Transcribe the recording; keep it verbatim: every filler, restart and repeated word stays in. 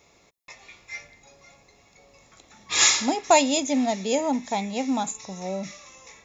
мы поедем на белом коне в москву